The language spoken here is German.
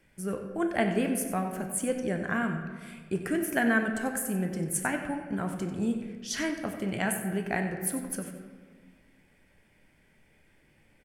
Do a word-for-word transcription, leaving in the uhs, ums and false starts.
So, und ein Lebensbaum verziert ihren Arm. Ihr Künstlername Toxi mit den zwei Punkten auf dem i scheint auf den ersten Blick einen Bezug zur